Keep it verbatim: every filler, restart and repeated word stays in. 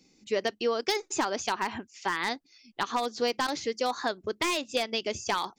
觉得比我更小的小孩很烦，然后所以当时就很不待见那个小